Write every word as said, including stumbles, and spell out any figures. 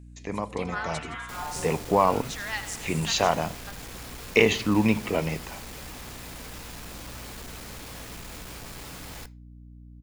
sistema planetari, del qual, fins ara, és l'únic planeta.